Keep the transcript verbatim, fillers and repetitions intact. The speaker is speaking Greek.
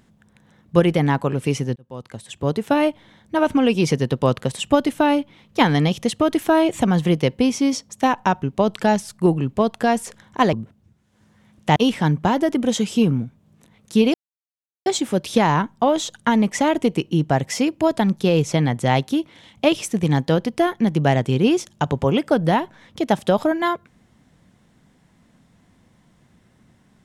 Μπορείτε να ακολουθήσετε το podcast στο Spotify, να βαθμολογήσετε το podcast στο Spotify και αν δεν έχετε Spotify θα μας βρείτε επίσης στα Apple Podcasts, Google Podcasts, αλλά τα είχαν πάντα την προσοχή μου. Κυρίως η φωτιά ως ανεξάρτητη ύπαρξη που όταν καίει σε ένα τζάκι έχεις τη δυνατότητα να την παρατηρείς από πολύ κοντά και ταυτόχρονα